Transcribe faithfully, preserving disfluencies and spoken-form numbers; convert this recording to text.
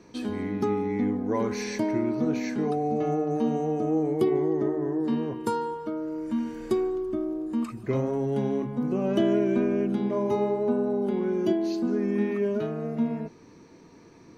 He rushed to the shore. Don't they know it's the end?